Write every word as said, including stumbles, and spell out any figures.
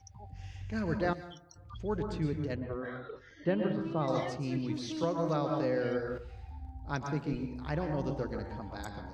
God, we're down four to two at Denver. Denver's a solid team. We've struggled out there. I'm thinking, I don't know that they're going to come back on